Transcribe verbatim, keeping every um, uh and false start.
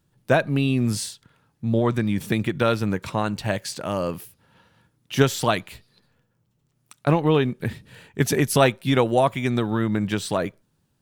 that means more than you think it does in the context of just like, I don't really, it's, it's like, you know, walking in the room and just like